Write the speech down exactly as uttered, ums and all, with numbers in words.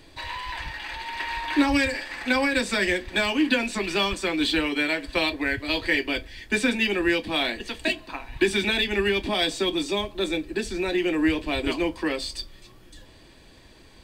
Now wait, now wait a second. Now we've done some zonks on the show that I've thought were okay, but this isn't even a real pie. It's a fake pie. This is not even a real pie. So the zonk doesn't. This is not even a real pie. There's no, no crust.